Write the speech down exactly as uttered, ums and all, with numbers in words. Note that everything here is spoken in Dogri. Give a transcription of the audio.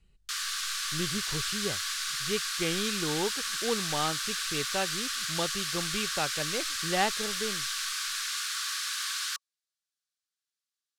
मिगी खुशी ऐ जे केईं लोक हून मानसिक सेह्ता गी मती गंभीरता कन्नै लै करदे न।